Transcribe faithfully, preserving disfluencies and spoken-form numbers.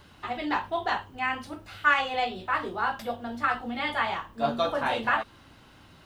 ให้เป็นแบบพวกแบบงานชุดไทยอะไรอย่างงี้ป่ะหรือว่ายกน้ำชากูไม่แน่ใจอ่ะก็ไทย